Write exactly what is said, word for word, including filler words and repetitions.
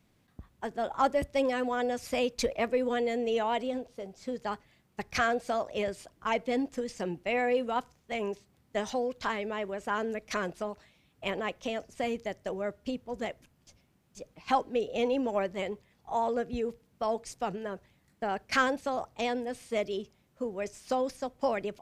Uh, the other thing I want to say to everyone in the audience and to the, the council is I've been through some very rough things the whole time I was on the council, and I can't say that there were people that helped me any more than all of you folks from the, the council and the city who were so supportive